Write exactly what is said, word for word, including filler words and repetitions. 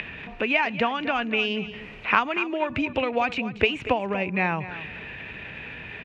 But yeah, it dawned on me, how many more people are watching baseball right now?